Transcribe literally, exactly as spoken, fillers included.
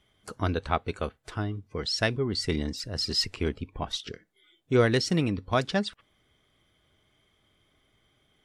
on the topic of time for cyber resilience as a security posture. You are listening in the podcast